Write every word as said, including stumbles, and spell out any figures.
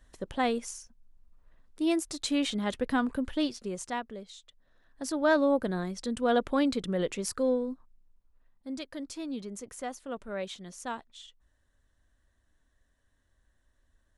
the place. The institution had become completely established as a well-organised and well-appointed military school, and it continued in successful operation as such.